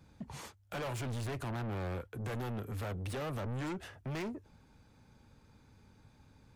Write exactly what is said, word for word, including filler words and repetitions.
Alors je le disais quand même, euh, Danone va bien, va mieux, mais